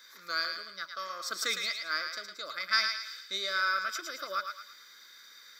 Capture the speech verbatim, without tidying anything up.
Đấy, lúc mà nhạc to sập sình ấy, đấy, trông kiểu hay hay. Thì uh, nói chung là cái khẩu